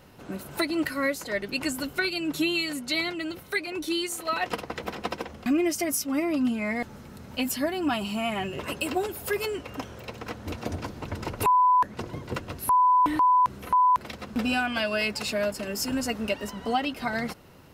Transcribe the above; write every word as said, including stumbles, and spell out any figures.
My friggin' car started because the friggin' key is jammed in the friggin' key slot. I'm gonna start swearing here. It's hurting my hand. It won't friggin'... Be on my way to Charlottetown as soon as I can get this bloody car